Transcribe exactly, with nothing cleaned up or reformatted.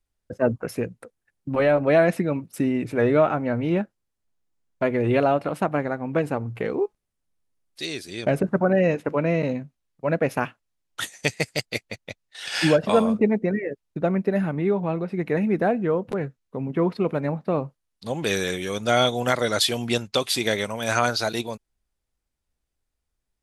Exacto, cierto. Voy a, voy a ver si, com- si, si le digo a mi amiga para que le diga a la otra, o sea, para que la convenza, porque uh, Sí, sí. a veces se pone, se pone, se pone pesada. Igual si tú también Oh, tienes, tienes, tú también tienes amigos o algo así que quieras invitar, yo pues con mucho gusto lo planeamos todo. no, hombre, yo andaba con una relación bien tóxica que no me dejaban salir con